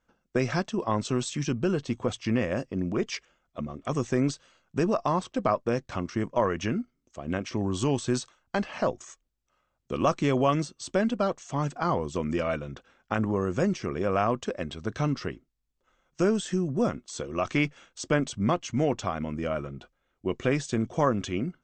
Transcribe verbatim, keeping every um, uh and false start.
They had to answer a suitability questionnaire in which, among other things, they were asked about their country of origin, financial resources, and health. The luckier ones spent about five hours on the island and were eventually allowed to enter the country. Those who weren't so lucky spent much more time on the island, were placed in quarantine,